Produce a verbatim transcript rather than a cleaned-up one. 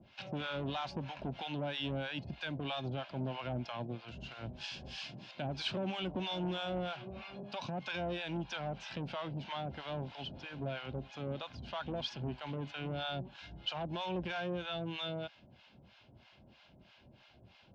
De laatste bokken konden wij uh, iets de tempo laten zakken omdat we ruimte hadden. Dus uh, ja, het is gewoon moeilijk om dan uh, toch hard te rijden en niet te hard. Geen foutjes maken, wel geconcentreerd blijven. Dat, uh, dat is vaak lastig. Je kan beter uh, zo hard mogelijk rijden dan... Uh,